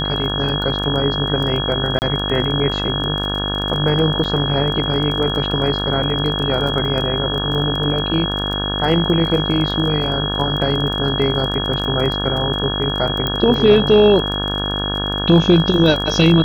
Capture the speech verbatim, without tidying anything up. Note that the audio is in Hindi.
खरीदना है, कस्टमाइज़ मतलब नहीं करना, डायरेक्ट रेडीमेड चाहिए। अब मैंने उनको समझाया कि भाई एक बार कस्टमाइज़ करा लेंगे तो ज़्यादा बढ़िया रहेगा, बट उन्होंने बोला कि टाइम को लेकर के इशू है यार, कौन टाइम इतना देगा, फिर कस्टमाइज़ कराओ तो फिर कारपेंटर तो फिर तो तो फिर तो वैसा ही